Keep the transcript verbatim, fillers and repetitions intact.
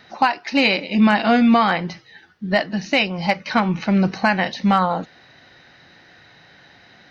quite clear in my own mind that the thing had come from the planet Mars.